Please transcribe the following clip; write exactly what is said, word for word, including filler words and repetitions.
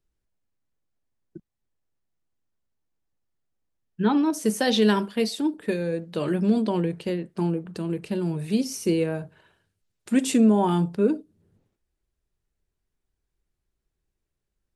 Non, non, c'est ça. J'ai l'impression que dans le monde dans lequel, dans le, dans lequel on vit, c'est euh, plus tu mens un peu,